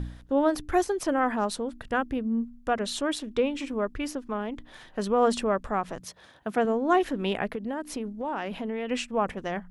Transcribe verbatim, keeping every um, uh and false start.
The woman's presence in our household could not be but a source of danger to our peace of mind, as well as to our profits, and for the life of me I could not see why Henrietta should want her there.